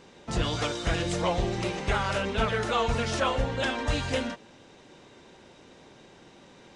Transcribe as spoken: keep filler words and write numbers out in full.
Till the credits roll, we've got another go to show them we can